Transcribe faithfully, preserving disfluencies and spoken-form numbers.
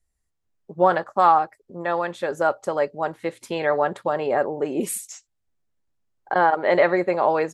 one o'clock, no one shows up till like one fifteen or one twenty at least. Um, and everything always